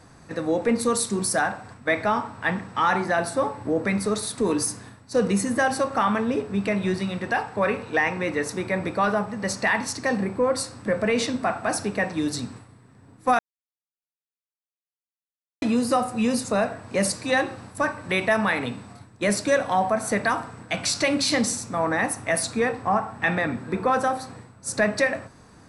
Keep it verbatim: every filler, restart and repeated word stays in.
The open source tools are Weka and R is also open source tools. So this is also commonly we can using into the query languages. We can, because of the, the statistical records preparation purpose, we can using. For use of use for S Q L for data mining. S Q L offers set of extensions known as S Q L or M M because of structured